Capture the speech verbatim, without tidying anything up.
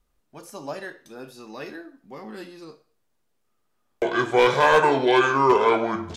What's the lighter? There's a lighter? Why would I use a... If I had a lighter, I would